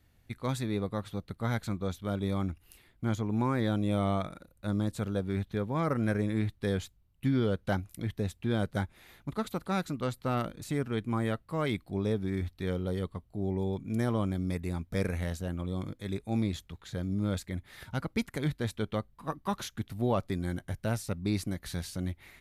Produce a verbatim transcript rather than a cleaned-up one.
kahdeksan kaksituhattakahdeksantoista väli on myös ollut Maijan ja Major-levyyhtiö Warnerin yhteistyötä, yhteistyötä. Mutta kaksituhattakahdeksantoista siirryit Maija Kaiku-levyyhtiöllä, joka kuuluu Nelonen Median perheeseen, oli, eli omistukseen myöskin. Aika pitkä yhteistyö, tuo kaksikymmentävuotinen tässä bisneksessä, niin